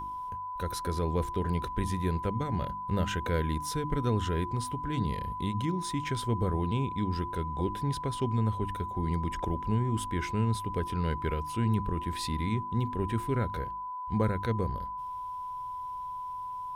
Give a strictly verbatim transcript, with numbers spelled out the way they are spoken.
Как сказал во вторник президент Обама, наша коалиция продолжает наступление. ИГИЛ сейчас в обороне и уже как год не способна на хоть какую-нибудь крупную и успешную наступательную операцию ни против Сирии, ни против Ирака. Барак Обама.